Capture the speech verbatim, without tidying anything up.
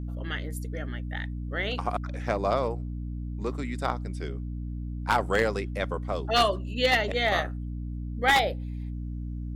on my Instagram like that, right? Uh, hello, look who you talking to. I rarely ever post. Oh yeah, yeah, right.